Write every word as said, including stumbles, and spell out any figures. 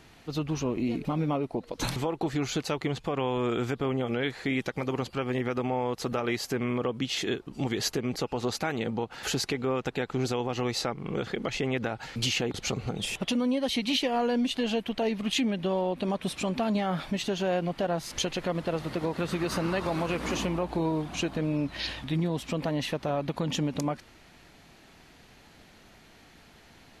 Bardzo dużo i mamy mały kłopot. Worków już całkiem sporo wypełnionych i tak na dobrą sprawę nie wiadomo, co dalej z tym robić. Mówię, z tym, co pozostanie, bo wszystkiego, tak jak już zauważyłeś sam, chyba się nie da dzisiaj sprzątnąć. Znaczy, no nie da się dzisiaj, ale myślę, że tutaj wrócimy do tematu sprzątania. Myślę, że no teraz przeczekamy teraz do tego okresu wiosennego. Może w przyszłym roku przy tym Dniu Sprzątania Świata dokończymy tą akcję.